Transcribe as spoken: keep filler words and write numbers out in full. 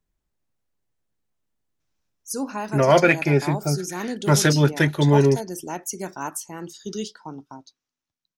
So No, heiratete er perché se darauf fa Susanne ma se vuoi Dorothea, te come Tochter des Leipziger Ratsherrn Friedrich Conrad.